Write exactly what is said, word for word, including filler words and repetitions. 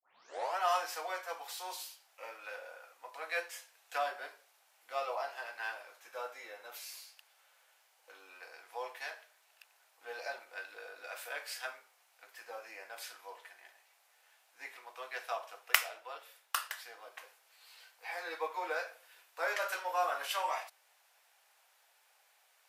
وانا هذه سويتها بخصوص مطرقة تايبن، قالوا عنها انها ارتدادية نفس الفولكان، وللعلم الاف اكس هم ارتدادية نفس الفولكان، يعني ذيك المطرقة ثابتة تطق على البلف تصير ردة. الحين اللي بقوله طريقة المقارنة شلون راح